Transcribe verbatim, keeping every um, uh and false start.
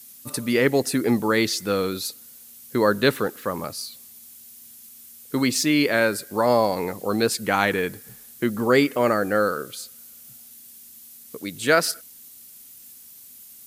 to be able to embrace those who are different from us, who we see as wrong or misguided, who grate on our nerves. But we just